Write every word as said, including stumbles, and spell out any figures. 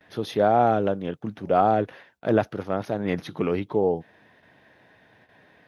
social, a nivel cultural, a las personas a nivel psicológico